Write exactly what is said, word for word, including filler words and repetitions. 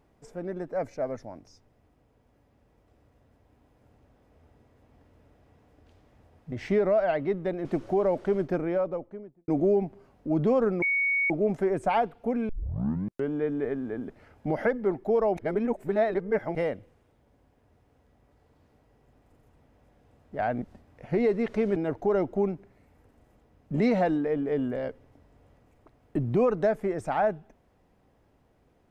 فانيلة قفشه يا باشمهندس. شيء رائع جدا قيمه الكوره وقيمه الرياضه وقيمه النجوم ودور النجوم في اسعاد كل محب الكوره وجميل له في لمحهم كان. يعني هي دي قيمه ان الكوره يكون ليها ال ال ال الدور ده في اسعاد